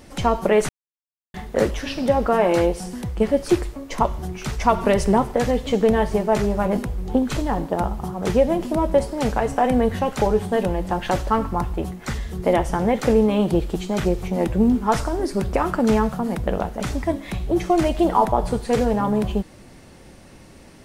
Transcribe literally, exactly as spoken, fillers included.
Չապրես, չշրջագայես, գեղեցիկ չապրես, լավ տեղեր չգնաս եւ այլն եւ այլն։ Ինչին է դա համը։ Եվ մենք հիմա տեսնում ենք, այս տարի մենք շատ կորուստներ ունեցանք, շատ թանկ մարդիկ, դերասաններ կլինեին, երգիչներ, երգիչներ։ Դու հասկանում ես, որ կյանքը մի անգամ է տրված, այսինքն ինչ որ մեկին ապացուցելու են ամեն ինչ